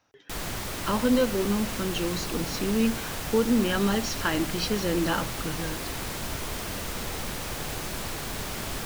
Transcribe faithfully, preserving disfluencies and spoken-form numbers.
Auch in der Wohnung von Jost und Siri wurden mehrmals feindliche Sender abgehört.